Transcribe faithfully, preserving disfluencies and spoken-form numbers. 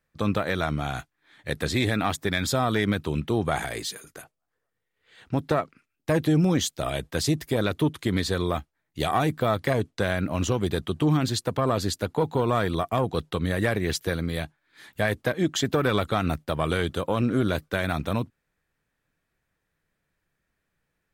tonta elämää, että siihen astinen saaliimme tuntuu vähäiseltä. Mutta täytyy muistaa, että sitkeällä tutkimisella ja aikaa käyttäen on sovitettu tuhansista palasista koko lailla aukottomia järjestelmiä, ja että yksi todella kannattava löytö on yllättäen antanut